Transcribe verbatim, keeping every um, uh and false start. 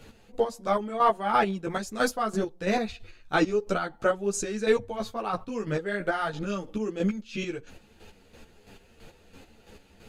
posso dar o meu aval ainda, mas se nós fazer o teste, aí eu trago para vocês, aí eu posso falar, turma, é verdade, não, turma, é mentira.